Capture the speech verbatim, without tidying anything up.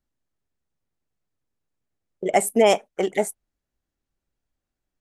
الأثناء الأس...